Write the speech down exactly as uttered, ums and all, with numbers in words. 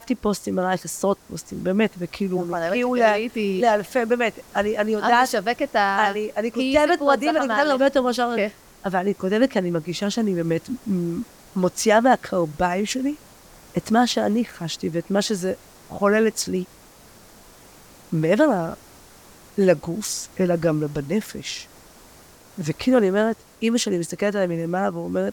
כתבתי פוסטים עלייך, עשרות פוסטים, באמת, וכאילו, הגיעו לאלפי, באמת, אני יודעת... אני משווק את ה... אני כותבת פרדים, אני כותבת הרבה יותר משהו, אבל אני כותבת כי אני מרגישה שאני באמת מוציאה מהקרביים שלי את מה שאני חשתי, ואת מה שזה חולל אצלי, מעבר לגוף, אלא גם בנפש. וכאילו אני אומרת, אמא שלי מסתכלת עליי מלמעלה, ואומרת,